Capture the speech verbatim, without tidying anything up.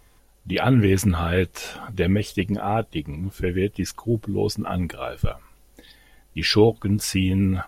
Die Anwesenheit der mächtigen Adligen verwirrt die skrupellosen Angreifer. Die Schurken ziehen